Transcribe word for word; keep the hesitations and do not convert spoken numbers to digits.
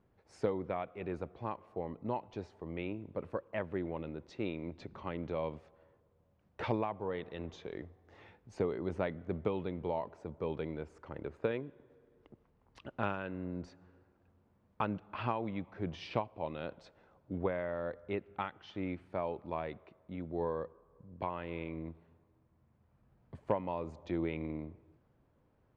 so that it is a platform not just for me, but for everyone in the team to kind of collaborate into. So it was like the building blocks of building this kind of thing, and, and how you could shop on it where it actually felt like you were buying from us doing